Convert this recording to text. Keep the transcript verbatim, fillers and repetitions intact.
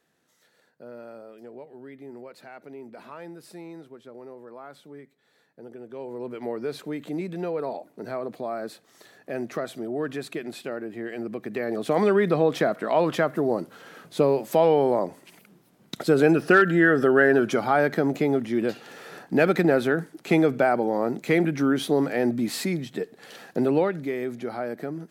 Uh, you know, what we're reading and what's happening behind the scenes, which I went over last week, and I'm going to go over a little bit more this week. You need to know it all and how it applies. And trust me, we're just getting started here in the book of Daniel. So I'm going to read the whole chapter, all of chapter one. So follow along. It says, in the third year of the reign of Jehoiakim, king of Judah, Nebuchadnezzar, king of Babylon, came to Jerusalem and besieged it. And the Lord gave Jehoiakim